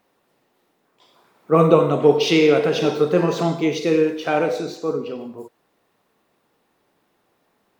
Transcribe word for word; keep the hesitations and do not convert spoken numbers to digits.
ロンドンの牧師、私がとても尊敬しているチャールズ・スポルジョン牧師。